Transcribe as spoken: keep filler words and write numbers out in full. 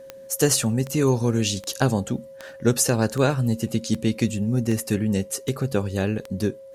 Station météorologique avant tout, l'observatoire n'était équipé que d'une modeste lunette équatoriale de